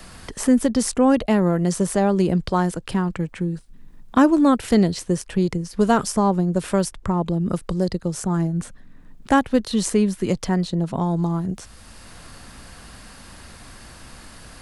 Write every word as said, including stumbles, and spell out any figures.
since a destroyed error necessarily implies a counter-truth. I will not finish this treatise without solving the first problem of political science, that which receives the attention of all minds.